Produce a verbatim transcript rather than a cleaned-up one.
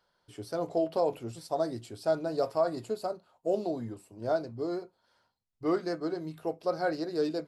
geçiyor. Sen o koltuğa oturuyorsun, sana geçiyor. Senden yatağa geçiyor, sen onunla uyuyorsun. Yani böyle böyle böyle mikroplar her yere yayılabilir.